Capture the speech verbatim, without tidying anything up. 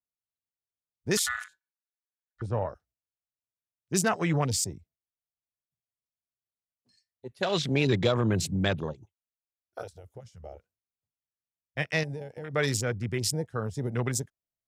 This is bizarre. This is not what you want to see. It tells me the government's meddling. There's no question about it. And, and everybody's uh, debasing the currency, but nobody's